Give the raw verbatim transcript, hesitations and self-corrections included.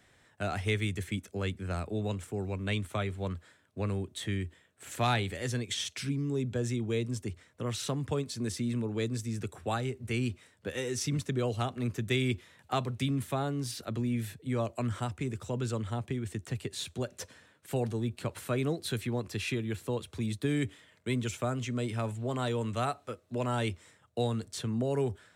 uh, a heavy defeat like that. oh one four one nine five one one oh two five. It is an extremely busy Wednesday. There are some points in the season where Wednesday's the quiet day, but it seems to be all happening today. Aberdeen fans, I believe you are unhappy. The club is unhappy with the ticket split for the League Cup final, so if you want to share your thoughts, please do. Rangers fans, you might have one eye on that, but one eye on tomorrow.